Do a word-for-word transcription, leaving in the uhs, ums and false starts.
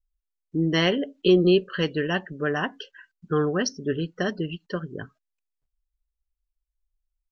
Nell est né près de Lac Black, dans l'ouest de l'État de Victoria.